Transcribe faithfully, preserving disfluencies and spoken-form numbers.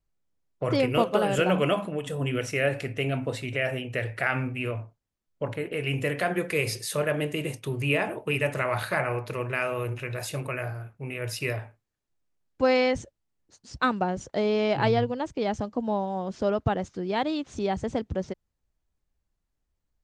Sí, Porque un no, poco, la to- yo no verdad. conozco muchas universidades que tengan posibilidades de intercambio. Porque el intercambio, ¿qué es? ¿Solamente ir a estudiar o ir a trabajar a otro lado en relación con la universidad? Pues s- ambas. Eh, hay Mm. algunas que ya son como solo para estudiar y si haces el proceso